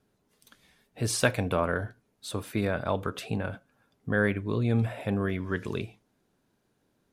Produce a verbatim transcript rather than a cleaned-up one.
His second daughter, Sophia Albertina, married William Henry Ridley.